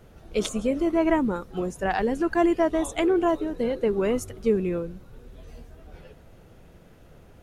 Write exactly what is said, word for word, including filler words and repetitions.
El siguiente diagrama muestra a las localidades en un radio de de West Union.